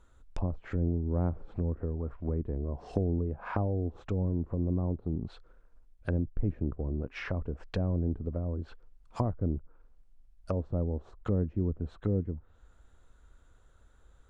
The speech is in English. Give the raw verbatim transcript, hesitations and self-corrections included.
posturing wrath-snorter with waiting, a holy howl-storm from the mountains, an impatient one that shouteth down into the valleys, Hearken, else I will scourge you with the scourge of